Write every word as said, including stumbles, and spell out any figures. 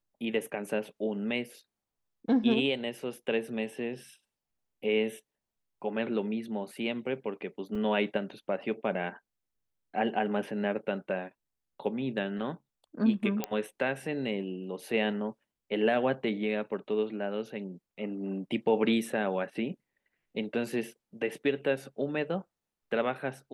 y descansas un mes. Uh-huh. Y en esos tres meses es comer lo mismo siempre porque pues no hay tanto espacio para al- almacenar tanta comida, ¿no? Y que Uh-huh. como estás en el océano, el agua te llega por todos lados en, en tipo brisa o así. Entonces despiertas húmedo, trabajas